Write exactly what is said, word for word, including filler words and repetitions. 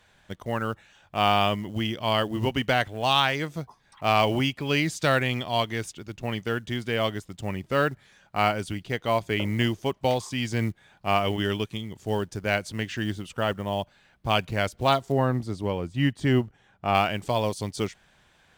the corner. Um, we are we will be back live uh, weekly starting August the twenty-third, Tuesday, August the twenty-third, uh, as we kick off a new football season. Uh, we are looking forward to that. So make sure you subscribe on all podcast platforms as well as YouTube, uh, and follow us on social